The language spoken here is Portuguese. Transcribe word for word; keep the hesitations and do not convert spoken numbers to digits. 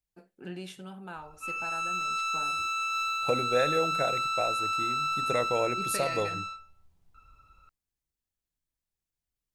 lixo normal, separadamente, claro. Óleo velho é um cara que passa aqui que troca óleo E pro pega. sabão.